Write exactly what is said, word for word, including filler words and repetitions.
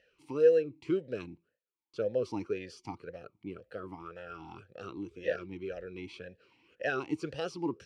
flailing tube men. So most likely he's talking about, you know, Garvana, uh, Lithia, yeah. maybe AutoNation. Uh, it's impossible to